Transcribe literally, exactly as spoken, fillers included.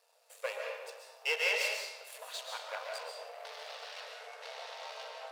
Favorite. It is the Flashback Dancer.